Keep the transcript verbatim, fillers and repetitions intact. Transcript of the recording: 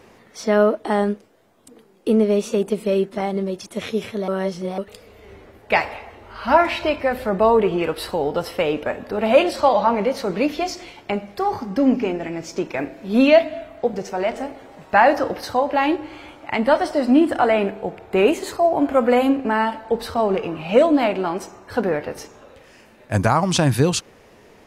Zo um, in de wc te vapen en een beetje te giechelen. Zo. Kijk, hartstikke verboden hier op school, dat vapen. Door de hele school hangen dit soort briefjes en toch doen kinderen het stiekem. Hier op de toiletten, buiten op het schoolplein. En dat is dus niet alleen op deze school een probleem, maar op scholen in heel Nederland gebeurt het. En daarom zijn veel